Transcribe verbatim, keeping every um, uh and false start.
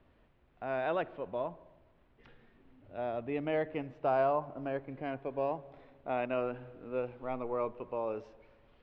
Uh, I like football. Uh, the American style, American kind of football. Uh, I know the around the world football is